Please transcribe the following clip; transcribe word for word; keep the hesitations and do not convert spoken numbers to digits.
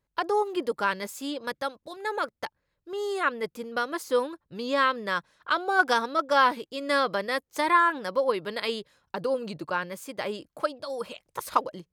ꯑꯗꯣꯝꯒꯤ ꯗꯨꯀꯥꯟ ꯑꯁꯤ ꯃꯇꯝ ꯄꯨꯝꯅꯃꯛꯇ ꯃꯤ ꯌꯥꯝꯅ ꯇꯤꯟꯕ ꯑꯃꯁꯨꯡ ꯃꯤꯌꯥꯝꯅ ꯑꯃꯒ ꯑꯃꯒ ꯏꯟꯅꯕꯅ ꯆꯔꯥꯡꯅꯕ ꯑꯣꯏꯕꯅ ꯑꯩ ꯑꯗꯣꯝꯒꯤ ꯗꯨꯀꯥꯟ ꯑꯁꯤꯗ ꯑꯩ ꯈꯣꯏꯗꯧ ꯍꯦꯛꯇ ꯁꯥꯎꯒꯠꯂꯤ꯫